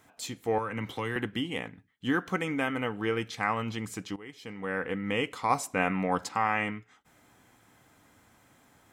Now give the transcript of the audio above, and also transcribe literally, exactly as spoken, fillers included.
to, for an employer to be in. You're putting them in a really challenging situation where it may cost them more time,